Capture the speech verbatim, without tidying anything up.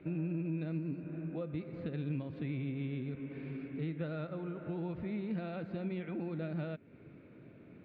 وبئس المصير إذا ألقوا فيها سمعوا لها